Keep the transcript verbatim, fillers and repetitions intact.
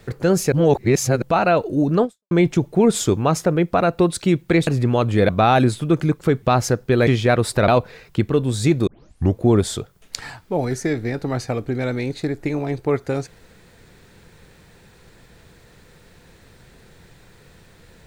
importância para o, não somente o curso, mas também para todos que prestam de modo geral trabalhos, tudo aquilo que foi passa pela Engenheiros Trabalho que produzido no curso. Bom, esse evento, Marcelo, primeiramente, ele tem uma importância